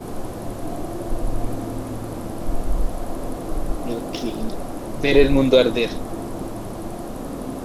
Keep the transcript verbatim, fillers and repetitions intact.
Ok. Ver el mundo arder.